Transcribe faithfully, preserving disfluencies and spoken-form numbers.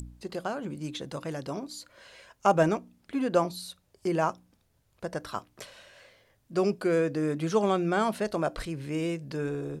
et cetera. Je lui ai dit que j'adorais la danse. Ah ben non, plus de danse. Et là, patatras. Donc, euh, de, du jour au lendemain, en fait, on m'a privée de